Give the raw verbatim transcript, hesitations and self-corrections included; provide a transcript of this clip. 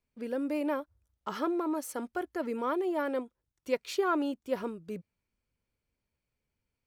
विलम्बेन अहं मम सम्पर्कविमानयानं त्यक्ष्यामीत्यहं बिभेमि।